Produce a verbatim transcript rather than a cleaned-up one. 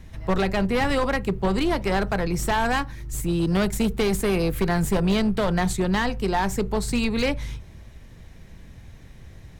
por la cantidad de obra que podría quedar paralizada si no existe ese financiamiento nacional que la hace posible.